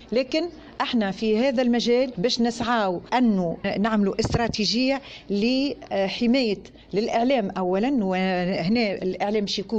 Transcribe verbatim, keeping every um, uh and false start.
لكن احنا في هذا المجال باش نسعى انه نعملوا استراتيجيه لحمايه للاعلام اولا، وهنا الاعلام باش يكون